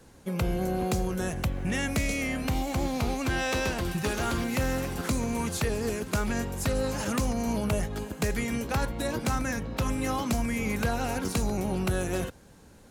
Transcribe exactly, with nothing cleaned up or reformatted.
میمونه نمیمونه دلم یه کوچه غم تهرونه ببین قد غم دنیامو میلرزونه